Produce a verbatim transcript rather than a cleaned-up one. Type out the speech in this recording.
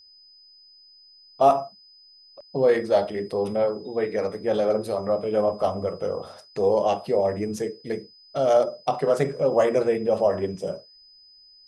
हाँ, वही exactly exactly. तो मैं वही कह रहा था कि अलग अलग जॉनरा पे जब आप काम करते हो तो आपकी ऑडियंस एक लाइक आपके पास एक वाइडर रेंज ऑफ ऑडियंस है।